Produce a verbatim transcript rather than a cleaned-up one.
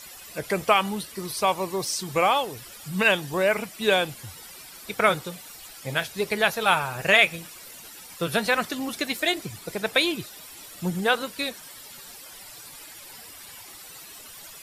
a cantar a música do Salvador Sobral, mano, é arrepiante. E pronto, e nós podia calhar, sei lá, reggae. Todos os anos era um estilo de música diferente, para cada país. Muito melhor do que